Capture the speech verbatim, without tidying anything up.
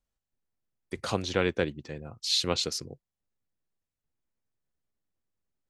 て感じられたりみたいなしました、その。